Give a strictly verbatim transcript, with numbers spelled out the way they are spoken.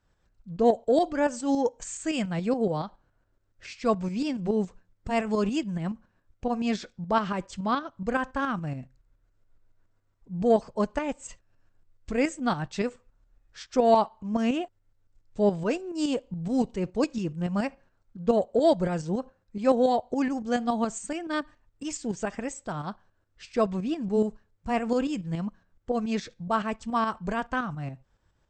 до образу Сина Його, щоб він був перворідним поміж багатьма братами. Бог Отець призначив, що ми повинні бути подібними до образу Його улюбленого Сина Ісуса Христа, щоб він був перворідним поміж багатьма братами.